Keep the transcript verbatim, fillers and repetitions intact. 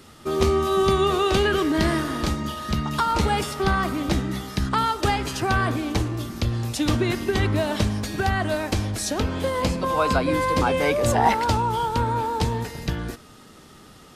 Little man, always flying, always trying to be bigger, better, something. The boys I used in my Vegas act.